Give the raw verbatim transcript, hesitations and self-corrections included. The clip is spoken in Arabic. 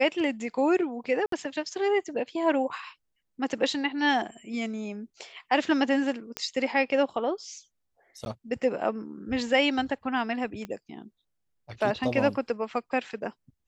حاجات للديكور وكده، بس في نفس الوقت تبقى فيها روح. ما تبقاش ان احنا يعني، عارف لما تنزل وتشتري حاجة كده وخلاص، صح. بتبقى م- مش زي ما انت تكون عاملها بإيدك يعني. اكيد فعشان كده طبعا. كنت بفكر في ده.